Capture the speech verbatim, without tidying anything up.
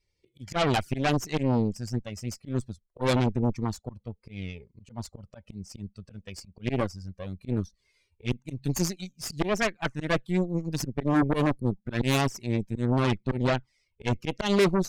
Y claro, la freelance en sesenta y seis kilos, pues obviamente mucho más corto que, mucho más corta que en ciento treinta y cinco libras, sesenta y uno kilos. Entonces, y si llegas a, a tener aquí un desempeño muy bueno como planeas, eh, tener una victoria, eh, ¿qué tan lejos